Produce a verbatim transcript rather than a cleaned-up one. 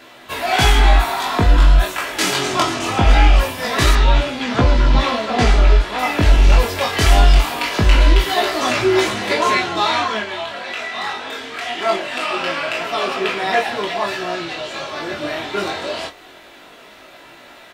I thought it was mad.